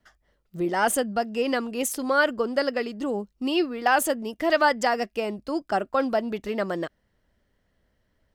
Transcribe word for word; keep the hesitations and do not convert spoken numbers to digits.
ವಿಳಾಸದ್ ಬಗ್ಗೆ ನಮ್ಗೆ ಸುಮಾರ್ ಗೊಂದಲಗಳಿದ್ರೂ ನೀವ್ ವಿಳಾಸದ್ ನಿಖರವಾದ್ ಜಾಗಕ್ಕೆ ಅಂತೂ ಕರ್ಕೊಂಡ್ ಬಂದ್ಬಿಟ್ರಿ ನಮ್ಮನ್ನ!